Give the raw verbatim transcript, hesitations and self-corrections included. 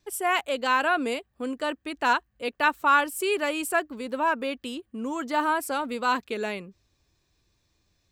सए एगारह मे हुनकर पिता एकटा फारसी रईसक विधवा बेटी नूरजहाँसँ विवाह कयलनि।